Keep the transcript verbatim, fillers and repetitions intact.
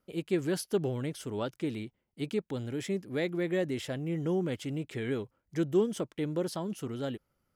एके व्यस्त भोंवडेक सुरवात केली, एके पंद्रशींत वेगवेगळ्या देशांनी णव मॅचींनी खेळ्ळ्यो, ज्यो दोन सप्टेंबर सावन सुरू जाल्यो.